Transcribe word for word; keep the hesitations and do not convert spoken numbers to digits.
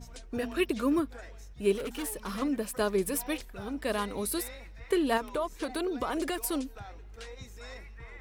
مےٚ پھٔٹۍ گُمہٕ ییٚلہ أکس اہم دستاویزس پیٹھ کٲم کران اوسس تہٕ لیپ ٹاپ ہیوٚتن بنٛد گژھُن۔